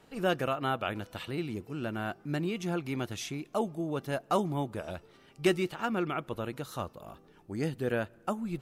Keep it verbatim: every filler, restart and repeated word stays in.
إذا قرأنا بعين التحليل يقول لنا من يجهل قيمة الشيء أو قوته أو موقعه قد يتعامل معه بطريقة خاطئة ويهدره أو